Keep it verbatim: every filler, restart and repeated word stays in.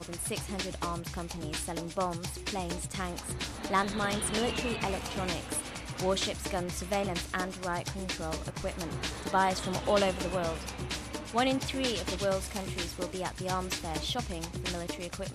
more than six hundred armed companies selling bombs, planes, tanks, landmines, military electronics, warships, guns, surveillance and riot control equipment to buyers from all over the world. One in three of the world's countries will be at the arms fair shopping for military equipment.